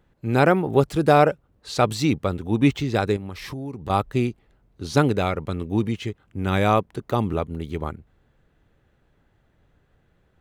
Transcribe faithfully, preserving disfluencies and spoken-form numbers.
نرم ؤتھرو دار سبزی بند گوبی چھِ زیادے مشہوٗر باقٕے زنٛگہٕ دار بند گوبی چھِ نایاب تہٕ کم لَبنہٕ یِوان۔